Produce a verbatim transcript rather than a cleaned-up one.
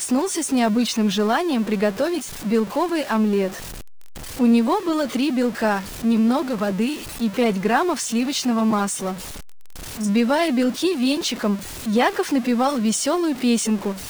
проснулся с необычным желанием приготовить белковый омлет. У него было три белка, немного воды и пять граммов сливочного масла. Взбивая белки венчиком, Яков напевал веселую песенку,